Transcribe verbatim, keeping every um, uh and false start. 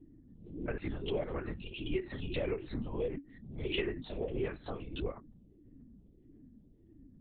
Atxilotuak batetik ihes egitea lortzen duen Michelen txaberria zauritua.